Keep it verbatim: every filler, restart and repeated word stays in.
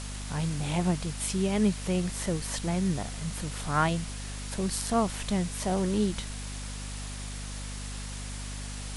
I never did see anything so slender and so fine, so soft and so neat.